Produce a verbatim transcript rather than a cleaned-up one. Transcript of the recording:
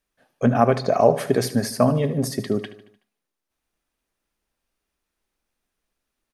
Und arbeitete auch für das Smithsonian Institute.